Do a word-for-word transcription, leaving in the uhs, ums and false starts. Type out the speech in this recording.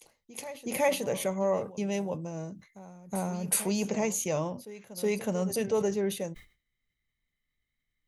一开始一开始的时候，因为我们呃厨艺不太行，所以可能最多的就是选